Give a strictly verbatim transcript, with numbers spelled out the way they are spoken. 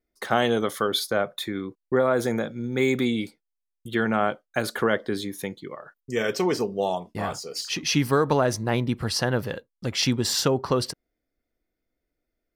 kind of the first step to realizing that maybe you're not as correct as you think you are. Yeah, it's always a long yeah. process. She, she verbalized ninety percent of it. Like she was so close to